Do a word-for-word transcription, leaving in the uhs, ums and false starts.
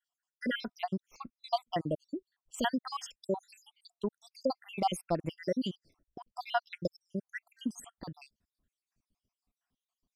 ತಂಡವು ಸಂತೋಷ್ ಟ್ರೋಫಿ ಮತ್ತು ಇತರ ಕ್ರೀಡಾ ಸ್ಪರ್ಧೆಗಳಲ್ಲಿ ಉತ್ತರಾಖಂಡವನ್ನು ಪ್ರತಿನಿಧಿಸುತ್ತದೆ.